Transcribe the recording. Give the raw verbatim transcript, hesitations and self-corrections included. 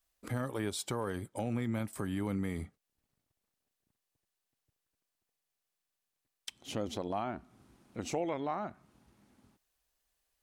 Apparently a story only meant for you and me. So it's a lie. It's all a lie.